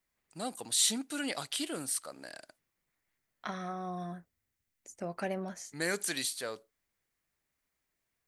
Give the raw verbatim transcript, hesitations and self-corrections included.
なんかもうシンプルに飽きるんすかね。ああ、ちょっとわかります。目移りしちゃう